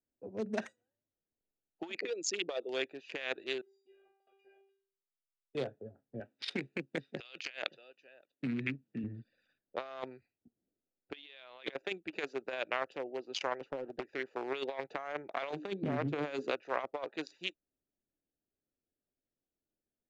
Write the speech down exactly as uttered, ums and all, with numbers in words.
What the? Who we couldn't see, by the way, because Chad is. Yeah, yeah, yeah. the Chad, the Chad. Mm-hmm, mm-hmm. Um, but yeah, like I think because of that, Naruto was the strongest part of the big three for a really long time. I don't think Naruto mm-hmm. has a dropout because he.